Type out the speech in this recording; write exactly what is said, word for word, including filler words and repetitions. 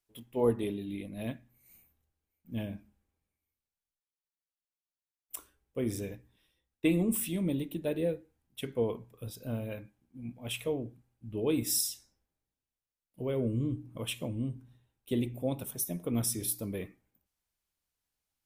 tutor dele ali, né? É, pois é. Tem um filme ali que daria, tipo, é, acho que é o dois ou é o um, eu acho que é o um, que ele conta, faz tempo que eu não assisto também.